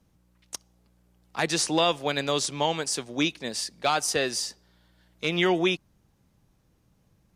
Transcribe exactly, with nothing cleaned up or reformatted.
I just love when in those moments of weakness, God says, in your weakness,